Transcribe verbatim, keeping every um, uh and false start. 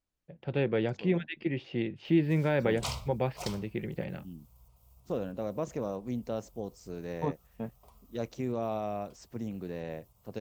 例えば野球もそうだね。できるし、シーズンが合えば野球そう。もバスケもできるみたいな。うん。そうだよね。だからバスケはウィンタースポーツそうでで、すね。野球はスプリングで、例